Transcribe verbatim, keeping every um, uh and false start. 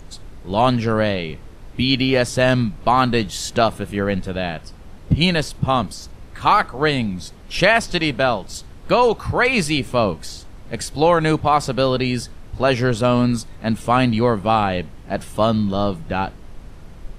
lingerie, B D S M bondage stuff if you're into that, penis pumps, cock rings, chastity belts. Go crazy, folks! Explore new possibilities, pleasure zones, and find your vibe at fun love dot com.